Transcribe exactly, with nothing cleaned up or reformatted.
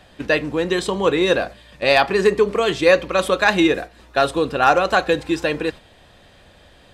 O técnico Anderson Moreira é, apresente um projeto para sua carreira. Caso contrário, o atacante que está emprestado